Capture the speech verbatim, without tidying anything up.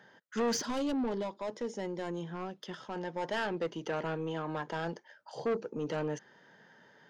روزهای ملاقات زندانیها که خانواده‌ام به دیدارم می آمدند خوب می دانستم